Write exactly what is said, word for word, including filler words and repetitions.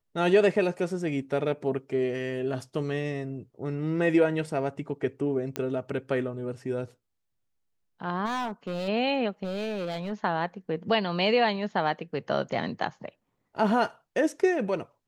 No, yo dejé las clases de guitarra porque las tomé en un medio año sabático que tuve entre la prepa y la universidad. Ah, ok, ok, año sabático. y- Bueno, medio año sabático y todo te aventaste. Ajá, es que, bueno.